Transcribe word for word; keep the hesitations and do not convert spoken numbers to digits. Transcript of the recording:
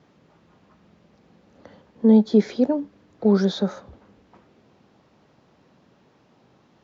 найти фильм ужасов